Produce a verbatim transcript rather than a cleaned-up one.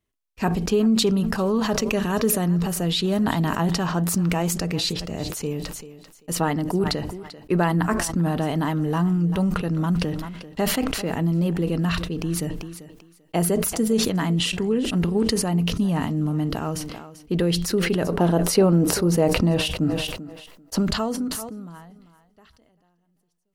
Kapitän Jimmy Cole hatte gerade seinen Passagieren eine alte Hudson-Geistergeschichte erzählt. Es war eine gute, über einen Axtmörder in einem langen, dunklen Mantel, perfekt für eine neblige Nacht wie diese. Er setzte sich in einen Stuhl und ruhte seine Knie einen Moment aus, die durch zu viele Operationen zu sehr knirschten. Zum tausendsten Mal